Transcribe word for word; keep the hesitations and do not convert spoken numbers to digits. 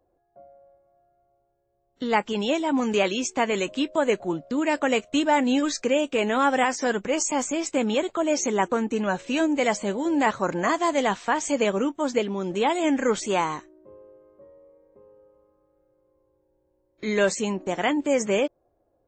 La quiniela mundialista del equipo de cultura colectiva News cree que no habrá sorpresas este miércoles en la continuación de la segunda jornada de la fase de grupos del Mundial en Rusia. Los integrantes de